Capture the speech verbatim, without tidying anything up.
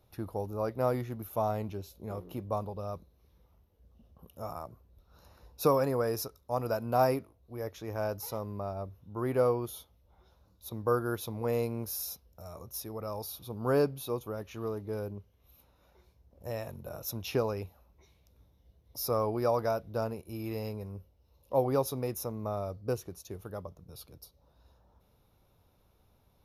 too cold. They're like, no, you should be fine. Just, you know, keep bundled up. Um, so anyways, on to that night, we actually had some uh, burritos, some burgers, some wings. Uh, let's see what else. Some ribs. Those were actually really good. And uh, some chili. So we all got done eating. And oh, we also made some uh, biscuits too. Forgot about the biscuits.